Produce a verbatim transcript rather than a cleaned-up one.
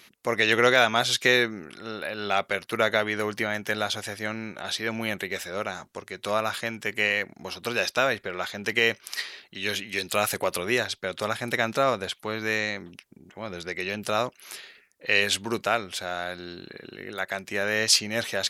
Porque yo creo que además es que la apertura que ha habido últimamente en la asociación ha sido muy enriquecedora, porque toda la gente que, vosotros ya estabais, pero la gente que, y yo, yo he entrado hace cuatro días, pero toda la gente que ha entrado después de, bueno, desde que yo he entrado, es brutal. O sea, el, el, la cantidad de sinergias